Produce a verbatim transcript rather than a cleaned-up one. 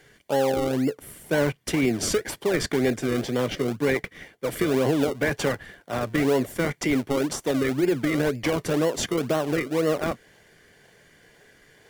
on thirteen. Sixth place going into the international break, but feeling a whole lot better, uh, being on thirteen points than they would have been had Jota not scored that late winner at